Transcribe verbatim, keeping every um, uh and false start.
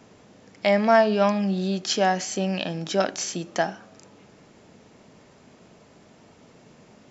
Emma Yong Yee Chia Hsing and George Sita